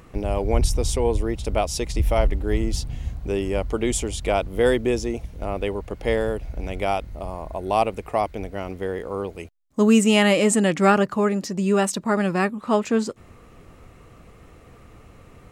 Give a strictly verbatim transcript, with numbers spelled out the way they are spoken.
And uh, once the soils reached about sixty-five degrees, the uh, producers got very busy. Uh, they were prepared, and they got uh, a lot of the crop in the ground very early. Louisiana is in a drought, according to the U S Department of Agriculture's